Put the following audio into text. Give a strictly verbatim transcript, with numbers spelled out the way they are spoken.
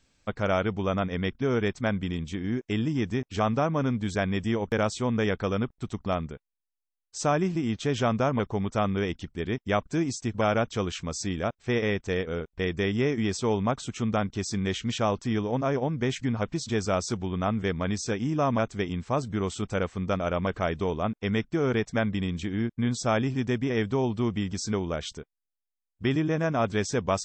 kararı bulanan emekli öğretmen bininci Ü, elli yedi, jandarmanın düzenlediği operasyonda yakalanıp, tutuklandı. Salihli İlçe Jandarma Komutanlığı ekipleri, yaptığı istihbarat çalışmasıyla, F E T Ö, P D Y üyesi olmak suçundan kesinleşmiş altı yıl on ay on beş gün hapis cezası bulunan ve Manisa İlamat ve İnfaz Bürosu tarafından arama kaydı olan, emekli öğretmen bininci Ü'nün Salihli'de bir evde olduğu bilgisine ulaştı. Belirlenen adrese baskın